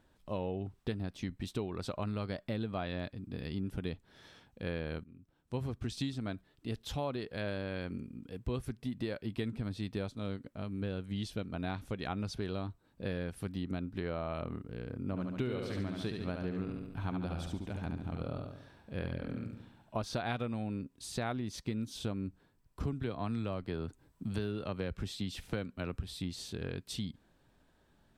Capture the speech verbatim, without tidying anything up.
og den her type pistol, og så unlocker alle veje inden for det. Øh, hvorfor Prestige, man? Jeg tror det er øh, både fordi det er, igen kan man sige, det er også noget med at vise, hvem man er for de andre spillere. Øh, fordi man bliver øh, når man, når man dør, dør, så kan man se, hvad level ham der har skudt, der han har været. Øh, og så er der nogle særlige skins, som kun bliver unlocket ved at være Prestige fem eller Prestige øh, ti.